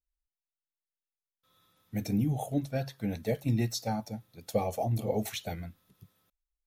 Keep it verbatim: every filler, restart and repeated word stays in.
Met de nieuwe grondwet kunnen dertien lidstaten de twaalf andere overstemmen.